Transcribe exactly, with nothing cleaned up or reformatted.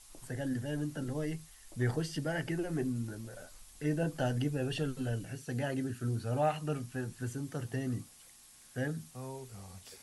الذكاء اللي فاهم انت اللي هو ايه، بيخش بقى كده من ايه ده، انت هتجيب يا باشا ال- الحصه الجايه هجيب الفلوس، هروح احضر في, في سنتر تاني، فاهم. Oh God.